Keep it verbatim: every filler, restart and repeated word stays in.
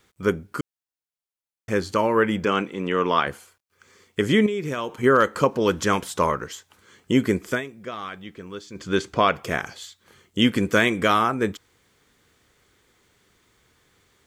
the good has already done in your life. If you need help, here are a couple of jump starters. You can thank God you can listen to this podcast. You can thank God that